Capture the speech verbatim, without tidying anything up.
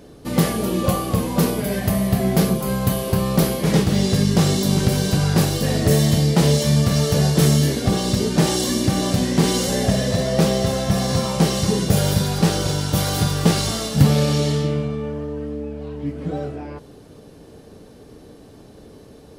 Because I